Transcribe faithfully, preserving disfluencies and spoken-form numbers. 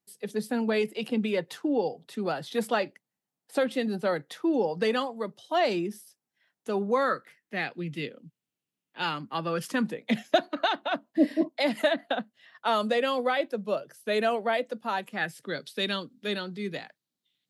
if there's some ways it can be a tool to us, just like search engines are a tool. They don't replace the work that we do, um, although it's tempting. and, um, they don't write the books. They don't write the podcast scripts. They don't, they don't do that.